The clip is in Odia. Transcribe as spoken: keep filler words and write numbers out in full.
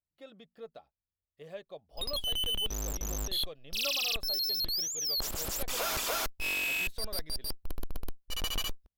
ସାଇକେଲ ବିକ୍ରେତା ଏହା ଏକ ଭଲ ସାଇକେଲ ବୋଲି କହି ମୋତେ ଏକ ନିମ୍ନମାନର ସାଇକେଲ ବିକ୍ରି କରିବାକୁ ଚେଷ୍ଟା କରିଥିଲା। ମୁଁ ଭୀଷଣ ରାଗିଥିଲି।